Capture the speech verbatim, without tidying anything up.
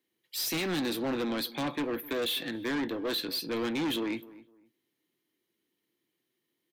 Salmon is one of the most popular fish and very delicious, though unusually